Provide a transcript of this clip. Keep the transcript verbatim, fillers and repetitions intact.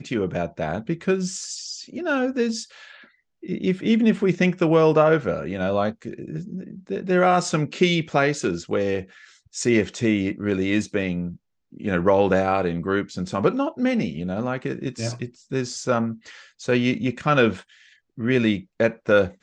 to you about that because, you know, there's, if even if we think the world over, you know, like th- there are some key places where C F T really is being, you know, rolled out in groups and so on, but not many, you know, like it, it's, yeah. it's, there's, um, so you, you kind of really at the,